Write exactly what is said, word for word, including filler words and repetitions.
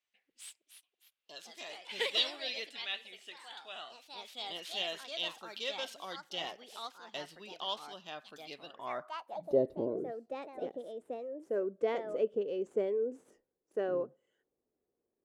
That's okay. Because then we're going to get to Matthew six twelve. And it says, and forgive us our debts, as we also have forgiven our debtors. So debts, aka sins. So debts, aka sins. So